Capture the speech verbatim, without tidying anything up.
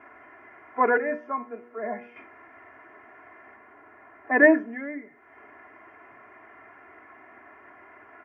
But it is something fresh. It is new.